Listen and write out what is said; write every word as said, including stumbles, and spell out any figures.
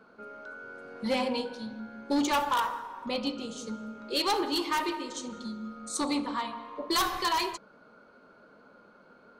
रहने की, पूजा पाठ, मेडिटेशन एवं रिहैबिलिटेशन की सुविधाएं उपलब्ध कराई